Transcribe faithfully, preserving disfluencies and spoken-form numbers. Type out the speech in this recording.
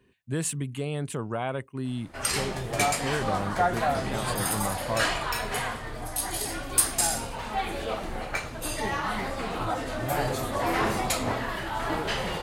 This began to radically shape the paradigm of counseling in my heart.